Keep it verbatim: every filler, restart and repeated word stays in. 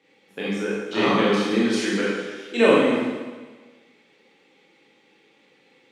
things that Jake oh. knows from the industry. But, you know, I mean,